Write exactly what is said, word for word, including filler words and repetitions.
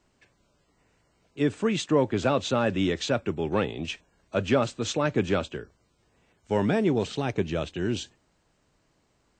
If free stroke is outside the acceptable range, adjust the slack adjuster. For manual slack adjusters,